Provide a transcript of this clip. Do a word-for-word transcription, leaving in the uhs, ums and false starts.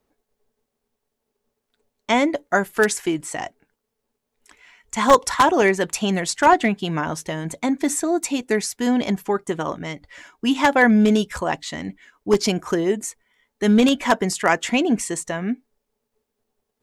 And our first food set. To help toddlers obtain their straw drinking milestones and facilitate their spoon and fork development, we have our mini collection, which includes the mini cup and straw training system,